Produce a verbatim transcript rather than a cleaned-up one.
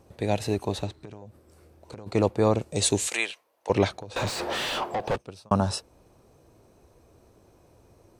pegarse de cosas, pero creo que lo peor es sufrir por las cosas o por personas.